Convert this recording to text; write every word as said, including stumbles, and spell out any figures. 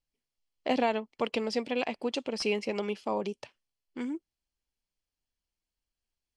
Es raro, porque no siempre las escucho, pero siguen siendo mis favoritas. Ujú.